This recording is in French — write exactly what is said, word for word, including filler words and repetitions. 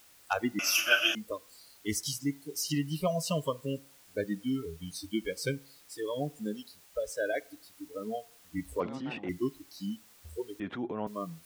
avaient des super résultats. Et ce qui les, ce qui les différencie en fin de compte bah, des deux, de ces deux personnes, c'est vraiment qu'il y en avait qui passaient à l'acte, qui étaient vraiment des proactifs, et d'autres qui remettaient tout au lendemain.